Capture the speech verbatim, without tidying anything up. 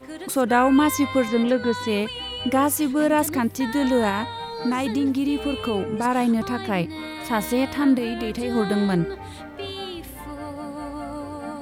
संसदआव मासिफोरजों लोगोसे गासिबो राजखान्थि दोलोआ नायदिंगिरिफोरखौ बारायनो थाखाय सासे थान्दै दैथायहरदोंमोन।